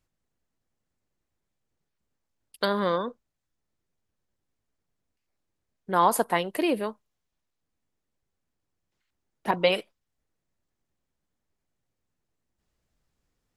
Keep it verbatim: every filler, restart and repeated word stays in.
Aham. Nossa, tá incrível. Tá bem.